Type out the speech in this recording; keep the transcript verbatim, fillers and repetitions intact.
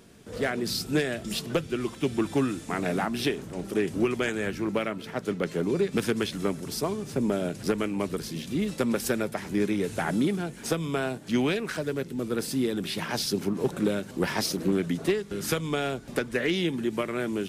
يعني السنة مش تبدل الكتب الكل معناها العمجات والمناهج والبرامج حتى البكالوريا ما ثماش عشرين بالمئة، ثم زمن مدرسي جديد، ثم سنة تحضيرية تعميمها، ثم ديوان الخدمات المدرسية اللي باش يحسن في الأكلة ويحسن في المبيتات، ثم تدعيم لبرنامج